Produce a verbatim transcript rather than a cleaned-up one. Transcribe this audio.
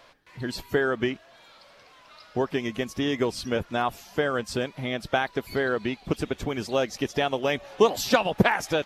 Here's Farabee working against Eaglesmith. Now Ferentsen, hands back to Farabee, puts it between his legs, gets down the lane. Little shovel pass to